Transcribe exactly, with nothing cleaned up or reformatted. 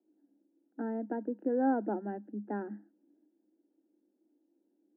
I am particular about my Pita